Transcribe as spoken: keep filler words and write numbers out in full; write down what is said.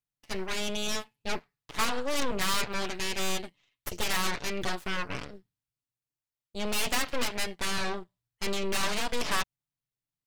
can Rainey, you're probably not motivated to get out and go for a run. You made that commitment though, and you know you'll be happy.